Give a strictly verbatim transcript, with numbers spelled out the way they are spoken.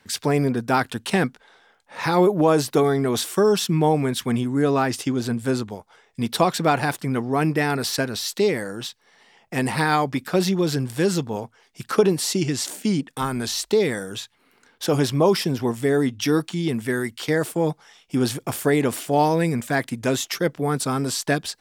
explaining to Doctor Kemp how it was during those first moments when he realized he was invisible. And he talks about having to run down a set of stairs and how, because he was invisible, he couldn't see his feet on the stairs. So his motions were very jerky and very careful. He was afraid of falling. In fact, he does trip once on the steps